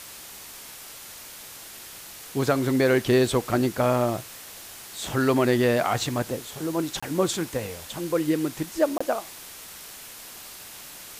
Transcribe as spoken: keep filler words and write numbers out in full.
우상숭배를 계속하니까 솔로몬에게 아심하되, 솔로몬이 젊었을 때예요. 천벌 예문 드리자마자